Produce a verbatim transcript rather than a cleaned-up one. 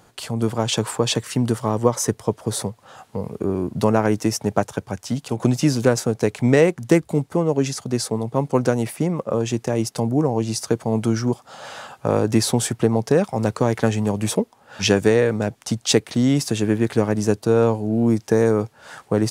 qu'on devrait à chaque fois, chaque film devra avoir ses propres sons. Bon, euh, dans la réalité, ce n'est pas très pratique. Donc on utilise de la sonothèque, mais dès qu'on peut, on enregistre des sons. Donc par exemple, pour le dernier film, euh, j'étais à Istanbul, enregistré pendant deux jours euh, des sons supplémentaires, en accord avec l'ingénieur du son. J'avais ma petite checklist, j'avais vu avec le réalisateur où, était, euh, où allaient